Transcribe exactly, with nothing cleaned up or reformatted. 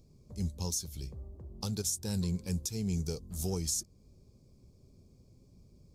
impulsively, understanding and taming the voice